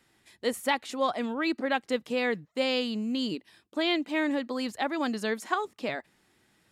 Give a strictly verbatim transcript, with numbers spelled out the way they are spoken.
the sexual and reproductive care they need. Planned Parenthood believes everyone deserves health care.